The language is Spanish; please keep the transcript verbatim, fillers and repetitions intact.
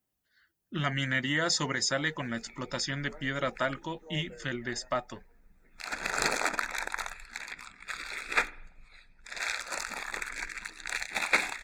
La minería sobresale con la explotación de piedra talco y feldespato.